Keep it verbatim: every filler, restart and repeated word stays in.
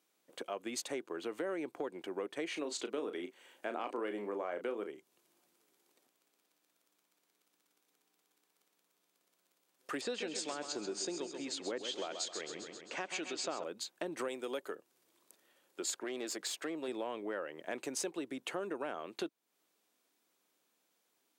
of these tapers are very important to rotational stability and operating reliability. Precision slots in the single-piece wedge slot screen capture the solids and drain the liquor. The screen is extremely long-wearing and can simply be turned around to